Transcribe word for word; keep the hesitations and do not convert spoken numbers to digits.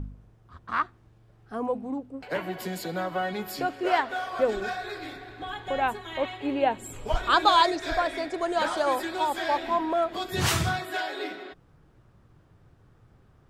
Ah, I'm a buruku. Everything's in a vanity. So clear. Koda, o clear. Aba wa mi si ko se ti bo ni o se o. O ko ko mo.